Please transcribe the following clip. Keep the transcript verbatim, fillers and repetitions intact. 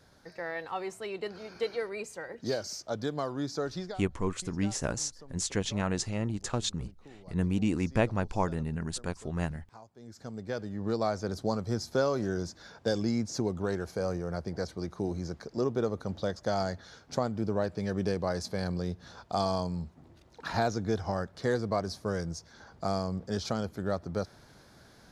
And obviously you did, you did your research. Yes, I did my research. He's got, he approached the recess, and stretching out his hand, he touched me and immediately begged my pardon in a respectful manner. How things come together, you realize that it's one of his failures that leads to a greater failure, and I think that's really cool. He's a little bit of a complex guy, trying to do the right thing every day by his family, um, has a good heart, cares about his friends, um, and is trying to figure out the best.